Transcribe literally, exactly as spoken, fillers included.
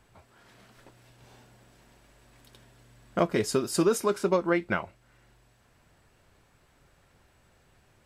Okay, so, so this looks about right now.